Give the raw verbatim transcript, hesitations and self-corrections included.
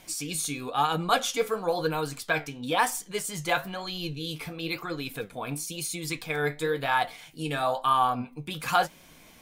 Sisu, uh, a much different role than I was expecting. Yes, this is definitely the comedic relief at points. Sisu's a character that, you know, um, because